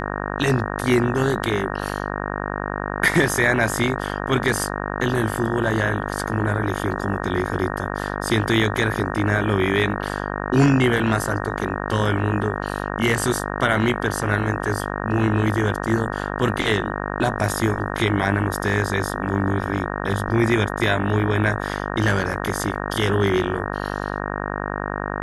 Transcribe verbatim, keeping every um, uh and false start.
le entiendo de que sean así, porque es, en el fútbol allá es como una religión, como te lo dije ahorita. Siento yo que Argentina lo vive en un nivel más alto que en todo el mundo, y eso es para mí personalmente es muy muy divertido, porque la pasión que emanan ustedes es muy muy ri- es muy divertida, muy buena, y la verdad que sí quiero vivirlo.